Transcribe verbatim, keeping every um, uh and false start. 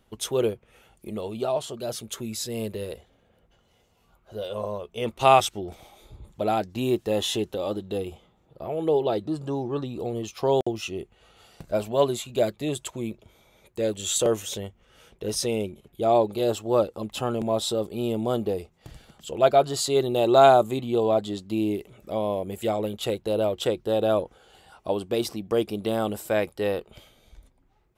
Twitter. You know, he also got some tweets saying that that uh, impossible, but I did that shit the other day. I don't know, like, this dude really on his troll shit. As well as he got this tweet that just surfacing that's saying, y'all, guess what? I'm turning myself in Monday. So like I just said in that live video I just did, um, if y'all ain't checked that out, check that out. I was basically breaking down the fact that